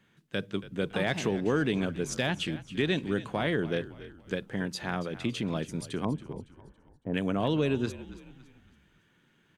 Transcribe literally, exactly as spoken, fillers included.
that the that the okay, actual wording of the statute didn't require that that parents have a teaching license to homeschool, and it went all the way to this.